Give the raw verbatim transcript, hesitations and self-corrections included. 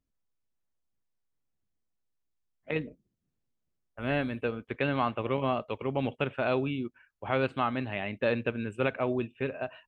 حلو. تمام، انت بتتكلم عن تجربه تجربه مختلفه قوي، وحابب اسمع منها. يعني انت انت بالنسبه لك اول فرقه